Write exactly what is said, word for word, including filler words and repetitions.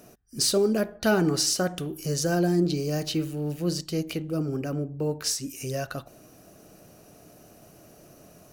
Nsonda ttaano ssatu eza langi eya kivuuvu ziteekeddwa munda mu bookisi eya kakobe.